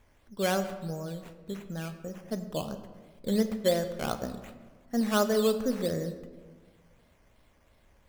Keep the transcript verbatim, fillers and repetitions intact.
growled Moors, which Malthus had bought in the Tver province, and how they were preserved.